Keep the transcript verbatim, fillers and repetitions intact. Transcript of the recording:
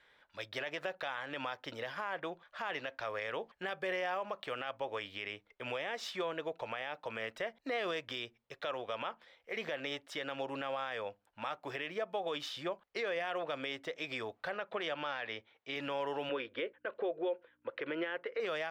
Maingira githaka nĩ makinyire handu hari na kaweru na mbere yao makiona mbogo igiri. Imwe yacio nĩ gukoma yakomete na iyo ĩngĩ ikarugama iriganitie na mũruna wayo. Makuhĩrĩria mbogo icio, iyo yarugamite igĩũka na kũrĩa marĩ ĩna ũrũrũ mũingĩ, na koguo makimenya atĩ iyo